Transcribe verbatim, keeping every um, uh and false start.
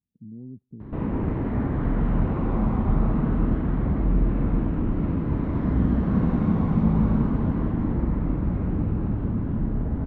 more restored.